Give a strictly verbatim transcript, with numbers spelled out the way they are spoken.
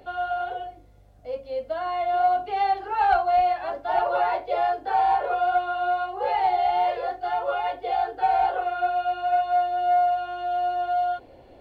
І кидаю під дрови, оставайте здорові, оставайте здорові.